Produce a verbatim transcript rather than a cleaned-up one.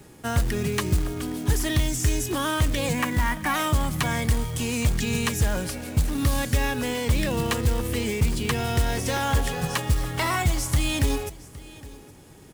Hustling since Monday, like I won't find no kid Jesus. Mother Mary, oh no fear, Jesus.